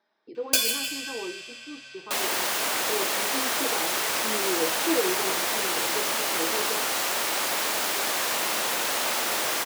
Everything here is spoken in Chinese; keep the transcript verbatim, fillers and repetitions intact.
你的问题，那现在我已经不喜欢你了，我重新去找你是有一个男性的，我跟他吵过架。